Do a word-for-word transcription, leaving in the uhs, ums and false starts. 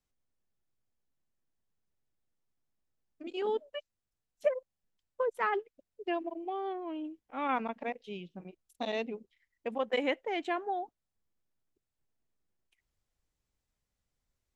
Meu Deus, que coisa linda, mamãe. Ah, não acredito, amiga. Sério. Eu vou derreter de amor.